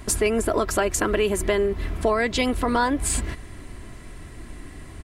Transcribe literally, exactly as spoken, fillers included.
Things that looks like somebody has been foraging for months.